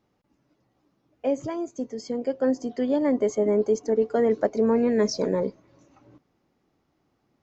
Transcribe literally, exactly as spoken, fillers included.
Es la institución que constituye el antecedente histórico del patrimonio nacional.